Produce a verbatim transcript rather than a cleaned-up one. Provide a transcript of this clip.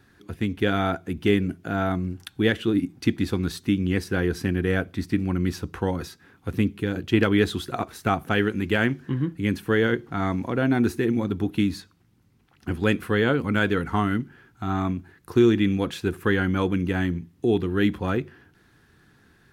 I think, uh, again, um, we actually tipped this on the Sting yesterday. I sent it out, just didn't want to miss the price. I think uh, G W S will start, start favourite in the game mm-hmm. against Freo. Um, I don't understand why the bookies have lent Freo. I know they're at home. Um, clearly didn't watch the Freo-Melbourne game or the replay.